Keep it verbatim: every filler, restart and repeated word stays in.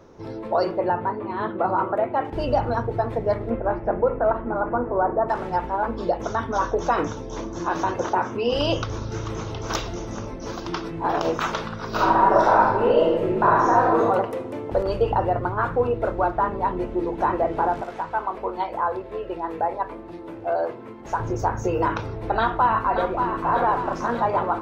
Poin kedelapannya, bahwa mereka tidak melakukan kejahatan tersebut telah menelepon keluarga dan menyatakan tidak pernah melakukan. Akan tetapi, tetapi dipaksa oleh penyidik agar mengakui perbuatan yang dituduhkan, dan para tersangka mempunyai alibi dengan banyak saksi-saksi. Nah, kenapa ada di antara tersangka yang